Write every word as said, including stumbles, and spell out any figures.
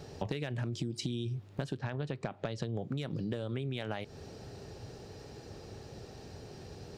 ด้วยการทำ คิว ที และสุดท้ายมันก็จะกลับไปสงบเงียบเหมือนเดิมไม่มีอะไร